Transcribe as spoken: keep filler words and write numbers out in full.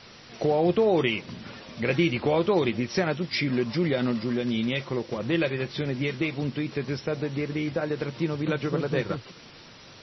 coautori, graditi coautori Tiziana Tuccillo e Giuliano Giulianini, eccolo qua, della redazione di R D I punto it, testata di R D I Italia, trattino Villaggio per la Terra.